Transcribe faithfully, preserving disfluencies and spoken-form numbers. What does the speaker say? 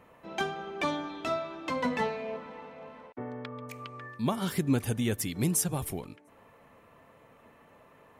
مع خدمة هدية من سبعفون.